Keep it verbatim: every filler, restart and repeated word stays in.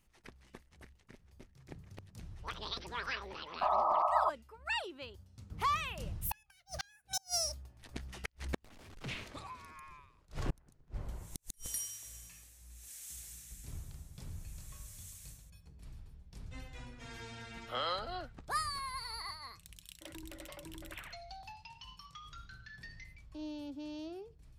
Good gravy! Hey! Huh? Ah! Mm-hmm.